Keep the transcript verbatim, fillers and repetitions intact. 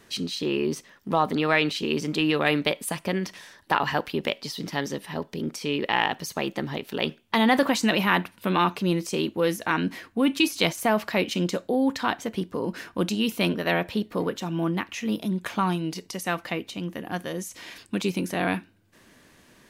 shoes rather than your own shoes and do your own bit second. That'll help you a bit just in terms of helping to uh, persuade them, hopefully. And another question that we had from our community was, um, would you suggest self-coaching to all types of people, or do you think that there are people which are more naturally inclined to self-coaching than others? What do you think, Sarah?